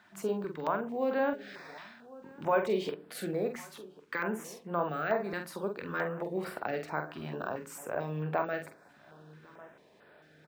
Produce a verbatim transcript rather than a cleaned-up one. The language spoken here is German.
zehn geboren wurde, wollte ich zunächst ganz normal wieder zurück in meinen Berufsalltag gehen. Als ähm, damals